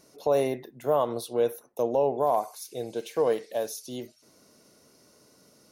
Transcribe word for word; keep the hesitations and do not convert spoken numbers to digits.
played drums with The Low Rocks in Detroit as Steve